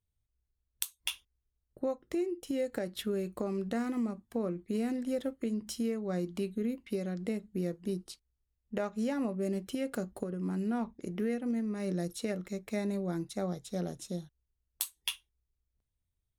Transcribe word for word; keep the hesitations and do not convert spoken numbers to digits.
Kwok tin tye ka cwer i kom dano mapol pien lyeto piny tye wa i digri pyeradek wiye abic dok yamo bene tye ka kodo manok i diro me mail acel keken i wang cawa acel acel.